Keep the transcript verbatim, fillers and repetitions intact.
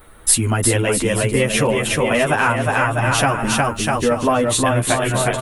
So you, my dear lady, my dear, sure, sure, I ever am, ever am, and shall be, shall be, shall be, you're obliged to manufacture.